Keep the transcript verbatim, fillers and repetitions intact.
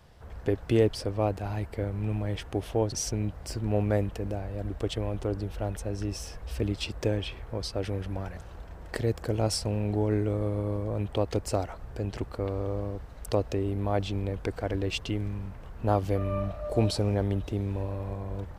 pe piept să vadă, hai că nu mai ești pufos. Sunt momente, da, iar după ce m-am întors din Franța a zis felicitări, o să ajungi mare. Cred că lasă un gol uh, în toată țara, pentru că toate imaginile pe care le știm, n-avem cum să nu ne amintim uh,